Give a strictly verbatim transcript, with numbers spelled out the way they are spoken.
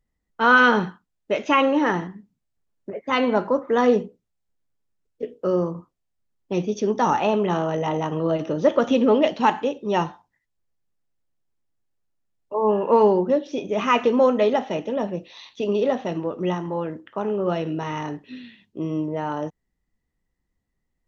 À, vẽ tranh ấy hả? Vẽ tranh và cosplay. Ừ, này thì chứng tỏ em là là là người kiểu rất có thiên hướng nghệ thuật đấy nhờ. Ồ, ồ, khiếp chị hai cái môn đấy là phải, tức là phải, chị nghĩ là phải một là một con người mà ừm,